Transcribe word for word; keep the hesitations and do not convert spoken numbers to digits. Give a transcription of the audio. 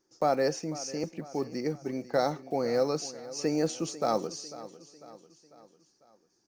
parecem sempre poder brincar com elas sem assustá-las.